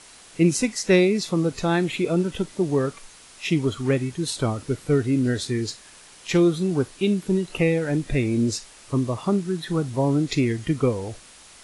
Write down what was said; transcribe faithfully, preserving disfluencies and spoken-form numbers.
In six days from the time she undertook the work, she was ready to start with thirty nurses, chosen with infinite care and pains from the hundreds who had volunteered to go.